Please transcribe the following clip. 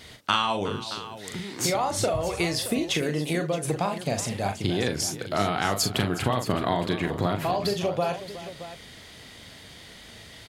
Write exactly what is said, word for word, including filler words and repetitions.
Hours. He also is featured in Earbuds the Podcasting documentary. He is. Uh, out September twelfth on all digital platforms. All digital platforms.